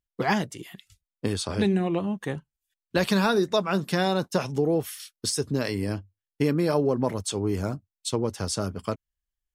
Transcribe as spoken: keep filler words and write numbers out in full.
وعادي يعني. إيه صحيح. لأنه والله أوكي. لكن هذه طبعا كانت تحت ظروف استثنائية، هي مي أول مرة تسويها، سوتها سابقا.